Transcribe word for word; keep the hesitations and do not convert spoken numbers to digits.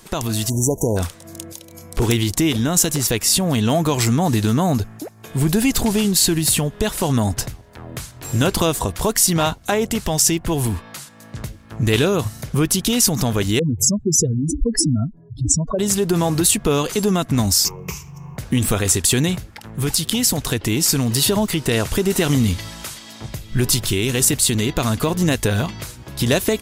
par vos utilisateurs. Pour éviter l'insatisfaction et l'engorgement des demandes, vous devez trouver une solution performante. Notre offre Proxima a été pensée pour vous. Dès lors, vos tickets sont envoyés à notre centre de service Proxima qui centralise les demandes de support et de maintenance. Une fois réceptionnés, vos tickets sont traités selon différents critères prédéterminés. Le ticket est réceptionné par un coordinateur qui l'affecte